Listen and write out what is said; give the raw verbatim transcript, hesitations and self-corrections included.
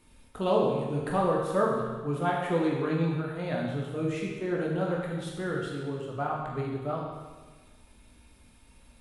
Chloe, the colored servant, was actually wringing her hands as though she feared another conspiracy was about to be developed.